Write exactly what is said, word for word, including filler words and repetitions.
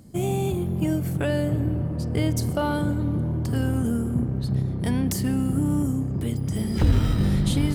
Your friends, it's fun to lose and to pretend she's